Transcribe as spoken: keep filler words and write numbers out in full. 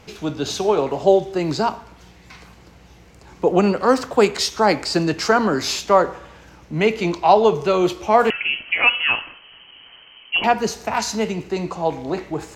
with the soil to hold things up. But when an earthquake strikes and the tremors start making all of those particles, you have this fascinating thing called liquefaction.